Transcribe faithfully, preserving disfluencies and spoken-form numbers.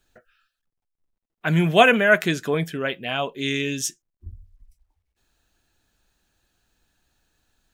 I mean, what America is going through right now is